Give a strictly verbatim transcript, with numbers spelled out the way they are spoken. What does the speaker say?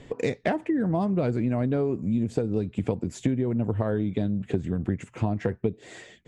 After your mom dies, you know, I know you've said like you felt the studio would never hire you again because you were in breach of contract, but